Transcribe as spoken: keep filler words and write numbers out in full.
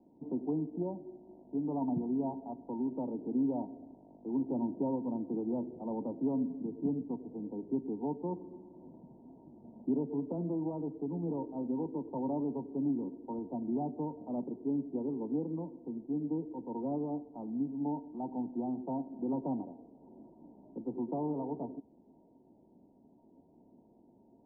Secuencia, siendo la mayoría absoluta requerida, según se ha anunciado con anterioridad a la votación, de ciento sesenta y siete votos, y resultando igual este número al de votos favorables obtenidos por el candidato a la presidencia del Gobierno, se entiende otorgada al mismo la confianza de la Cámara. El resultado de la votación.